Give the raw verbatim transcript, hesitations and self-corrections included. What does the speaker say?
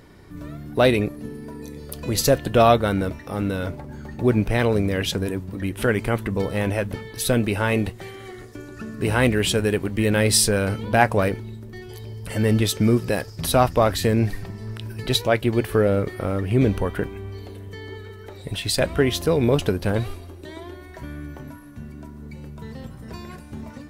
lighting, we set the dog on the on the wooden paneling there so that it would be fairly comfortable, and had the sun behind behind her so that it would be a nice uh, backlight, and then just moved that softbox in just like you would for a, a human portrait, and she sat pretty still most of the time.